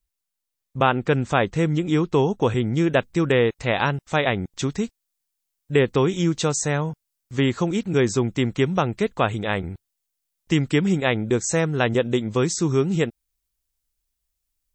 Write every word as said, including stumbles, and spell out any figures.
Bạn cần phải thêm những yếu tố của hình như đặt tiêu đề, thẻ an, file ảnh, chú thích. Để tối ưu cho ét e o. Vì không ít người dùng tìm kiếm bằng kết quả hình ảnh. Tìm kiếm hình ảnh được xem là nhận định với xu hướng hiện